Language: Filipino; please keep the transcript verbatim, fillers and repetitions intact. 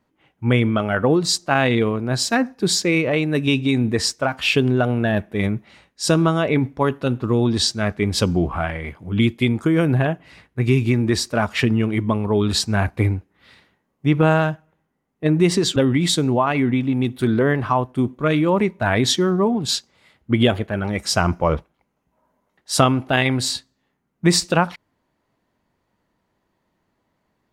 May mga roles tayo na sad to say ay nagiging distraction lang natin sa mga important roles natin sa buhay. Ulitin ko yun ha, nagiging distraction yung ibang roles natin. Diba? And this is the reason why you really need to learn how to prioritize your roles. Bigyan kita ng example. Sometimes, distract